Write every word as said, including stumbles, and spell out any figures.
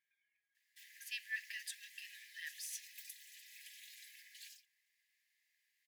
Zebra cats walking on laps.